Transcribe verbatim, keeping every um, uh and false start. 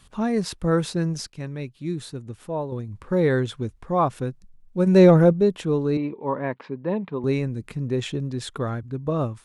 Pious persons can make use of the following prayers with profit when they are habitually or accidentally in the condition described above.